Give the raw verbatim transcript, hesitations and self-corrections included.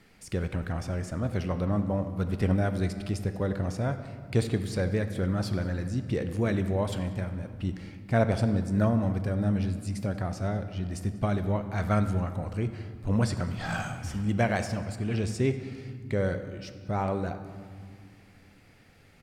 ce qui avec un cancer récemment. Fait que je leur demande, bon, votre vétérinaire vous a expliqué c'était quoi le cancer, qu'est-ce que vous savez actuellement sur la maladie, puis êtes-vous allé voir sur Internet? Puis quand la personne me dit non, mon vétérinaire m'a juste dit que c'était un cancer, j'ai décidé de ne pas aller voir avant de vous rencontrer. Pour moi, c'est comme, ah, c'est une libération, parce que là, je sais que je parle